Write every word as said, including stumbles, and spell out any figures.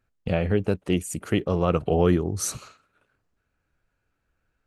Yeah, I heard that they secrete a lot of oils.